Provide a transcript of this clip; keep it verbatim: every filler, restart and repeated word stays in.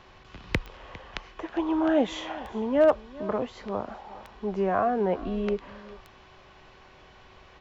Ты понимаешь, меня бросила Диана, и